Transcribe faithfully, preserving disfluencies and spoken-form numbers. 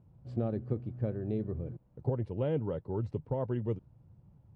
It's not a cookie-cutter neighborhood. According to land records, the property where the